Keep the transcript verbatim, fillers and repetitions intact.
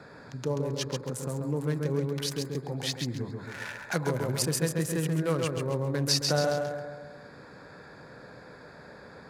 dólar de exportação, noventa e oito por cento do combustível. Agora, os sessenta e seis milhões provavelmente está